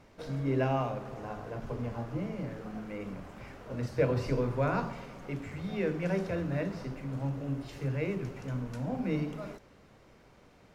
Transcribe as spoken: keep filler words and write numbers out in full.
qui est là pour la, la première année, mais on espère aussi revoir. Et puis Mireille Calmel, c'est une rencontre différée depuis un moment, mais